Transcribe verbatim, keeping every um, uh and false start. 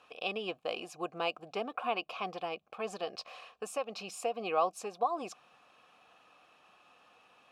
Any of these would make the Democratic candidate president. The seventy-seven-year-old says while he's